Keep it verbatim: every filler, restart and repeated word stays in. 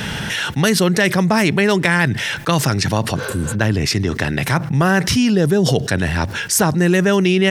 ไม่สนใจคำใบ้ไม่ต้องการก็ฟังเฉพาะพอดได้เลยเช่นเดียวกันนะครับมาที่เลเวลหกกันนะครับศัพท์ในเลเวลนี้เนี่ย